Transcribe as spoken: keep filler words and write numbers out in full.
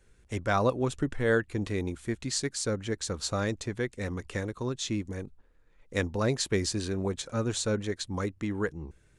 A ballot was prepared containing fifty-six subjects of scientific and mechanical achievement and blank spaces in which other subjects might be written.